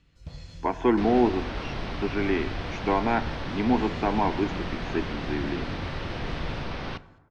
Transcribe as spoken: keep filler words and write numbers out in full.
Посоль Моузес сожалеет, что она не может сама выступить с этим заявлением.